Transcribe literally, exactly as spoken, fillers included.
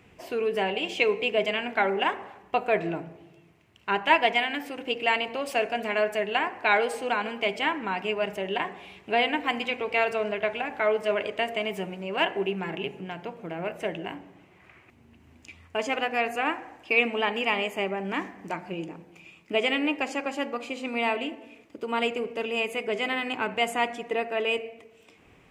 सुरू झाली. शेवटी गजानन काळूला पकडलं. आता गजानन सूर फेकला आणि तो सरकन झाडावर चढला. काळू सूर आणून त्याच्या मागे वर चढला. गजानन फांदीच्या टोक्यावर जाऊन लटकला. काळू जवळ येताच त्याने जमिनीवर उडी मारली. पुन्हा तो खोडावर चढला. अशा प्रकारचा खेळ मुलांनी राणेसाहेबांना दाखविला. गजाननने कशा कशात बक्षिसे मिळवली तर तुम्हाला इथे उत्तर लिहायचे. गजाननाने अभ्यासात, चित्रकलेत,